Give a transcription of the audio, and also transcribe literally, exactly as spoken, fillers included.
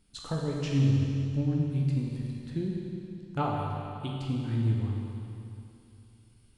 is Cartwright Chamberlain, born eighteen fifty-two, died eighteen ninety-one.